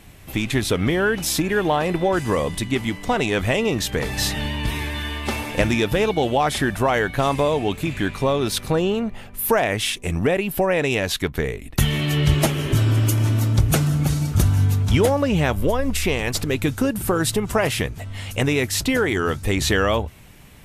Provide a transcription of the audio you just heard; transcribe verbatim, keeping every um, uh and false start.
Features a mirrored cedar-lined wardrobe to give you plenty of hanging space. And the available washer-dryer combo will keep your clothes clean, fresh, and ready for any escapade. You only have one chance to make a good first impression, and the exterior of Pace Aero